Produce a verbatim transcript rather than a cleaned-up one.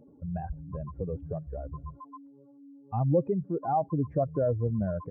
a mess then for those truck drivers. I'm looking for out for the truck drivers of America.